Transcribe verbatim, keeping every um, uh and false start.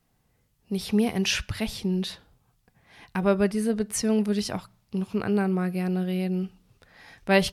nicht mir entsprechend. Aber über diese Beziehung würde ich auch noch ein andern Mal gerne reden. Weil ich